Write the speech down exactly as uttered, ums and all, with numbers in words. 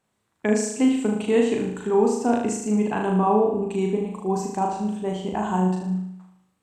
Östlich von Kirche und Kloster ist die mit einer Mauer umgebene große Gartenfläche erhalten.